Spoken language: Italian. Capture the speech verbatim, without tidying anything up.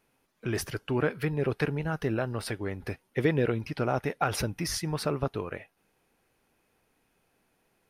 Le strutture vennero terminate l'anno seguente e vennero intitolate al Santissimo Salvatore.